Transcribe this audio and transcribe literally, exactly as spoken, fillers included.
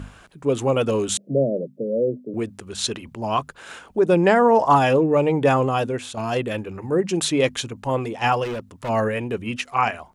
It was one of those small affairs, the width of a city block, with a narrow aisle running down either side and an emergency exit upon the alley at the far end of each aisle.